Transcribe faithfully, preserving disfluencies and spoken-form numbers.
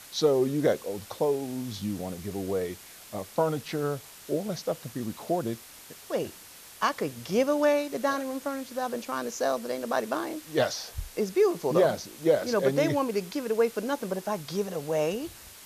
So you got old clothes, you want to give away uh, furniture, all that stuff can be recorded. Wait, I could give away the dining room furniture that I've been trying to sell that ain't nobody buying? Yes. It's beautiful though. Yes, yes. You know, but and they you, want me to give it away for nothing, but if I give it away,